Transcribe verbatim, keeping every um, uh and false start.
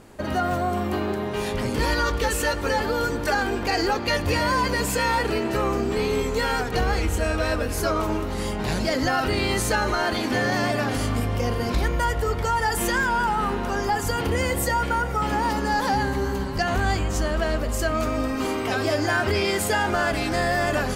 Hay de los que se preguntan qué es lo que tiene ese rincón, niña, cae y se bebe el sol. Y es la brisa marinera y que revienta tu corazón con la sonrisa más morena. Cae y se bebe el sol, cae en la brisa marinera.